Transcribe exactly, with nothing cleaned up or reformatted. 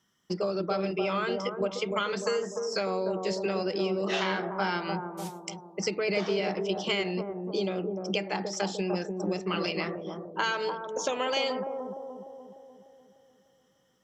goes above and beyond what she promises. So just know that you have, um, it's a great idea if you can, you know, get that session with, with Marlena. Um, so Marlena,